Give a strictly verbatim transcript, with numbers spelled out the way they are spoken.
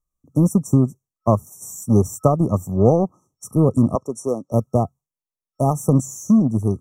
Institute of the Study of War skriver i en opdatering, at der er sandsynlighed